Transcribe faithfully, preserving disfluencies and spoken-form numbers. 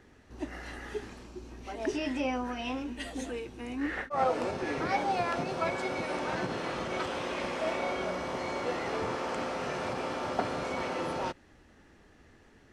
What you doing? Sleeping. Hi, Larry. What you doing?